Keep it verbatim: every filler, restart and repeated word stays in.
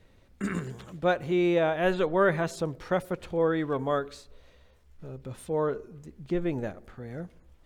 But he, uh, as it were, has some prefatory remarks uh, before th- giving that prayer.